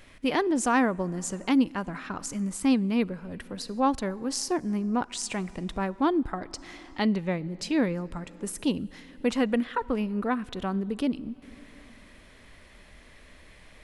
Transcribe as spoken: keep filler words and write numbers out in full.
The undesirableness of any other house in the same neighbourhood for Sir Walter was certainly much strengthened by one part, and a very material part of the scheme, which had been happily engrafted on the beginning.